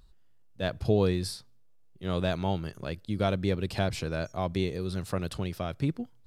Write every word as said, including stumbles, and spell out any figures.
that poise, you know, that moment. Like, you got to be able to capture that, albeit it was in front of twenty-five people.